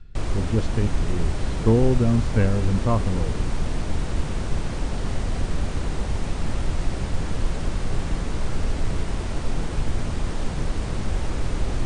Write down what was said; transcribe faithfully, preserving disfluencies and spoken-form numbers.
We'll just take a stroll downstairs and talk a little.